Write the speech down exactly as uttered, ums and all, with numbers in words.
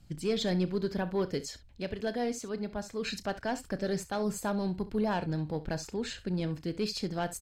Где же они будут работать? Я предлагаю сегодня послушать подкаст, который стал самым популярным по прослушиваниям в две тысячи двадцать